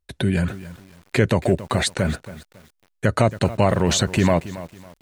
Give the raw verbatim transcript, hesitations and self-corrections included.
tyjen ketokukkasten ja kattoparruissa kimat